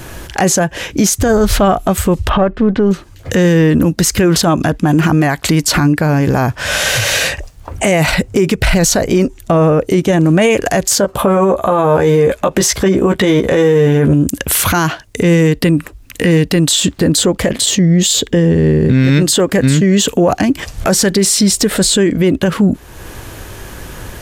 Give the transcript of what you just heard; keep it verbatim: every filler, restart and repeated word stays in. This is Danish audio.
Altså, i stedet for at få påduttet øh, nogle beskrivelser om, at man har mærkelige tanker, eller er, ikke passer ind og ikke er normal, at så prøve at, øh, at beskrive det øh, fra øh, den Den, den såkaldt syges, øh, mm. den såkaldt mm. syges ord, ikke? Og så det sidste forsøg, Vinterhu,